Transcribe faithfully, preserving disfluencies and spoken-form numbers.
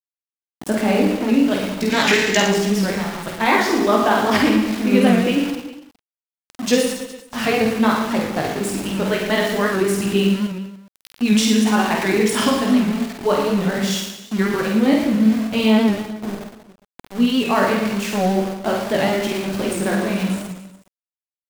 It's okay. We like do not drink the devil's juice right now. Like, I actually love that line because I think just hypo, not hypothetically speaking, but like metaphorically speaking, you choose how to hydrate yourself and like what you nourish your brain with, mm-hmm. and we are in control of the energy and the place that our brain is